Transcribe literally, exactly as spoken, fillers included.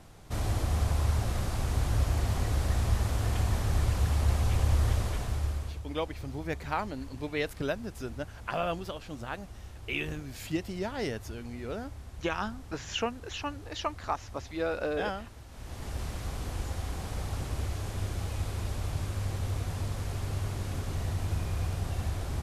Unglaublich, von wo wir kamen und wo wir jetzt gelandet sind, ne? Aber man muss auch schon sagen, ey, vierte Jahr jetzt irgendwie, oder? Ja, das ist schon, ist schon, ist schon krass, was wir... Äh, ja.